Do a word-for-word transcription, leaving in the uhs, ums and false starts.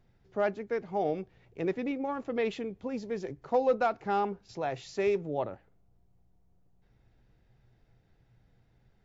project at home. And if you need more information, please visit kohler dot com slash save water.